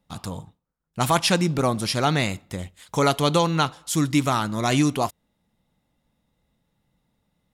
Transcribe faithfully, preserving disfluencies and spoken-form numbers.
La faccia di bronzo ce la mette. Con la tua donna sul divano l'aiuto a